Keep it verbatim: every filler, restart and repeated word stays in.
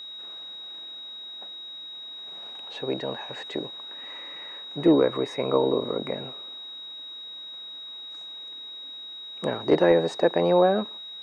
so we don't have to do everything all over again. Now, did I overstep anywhere?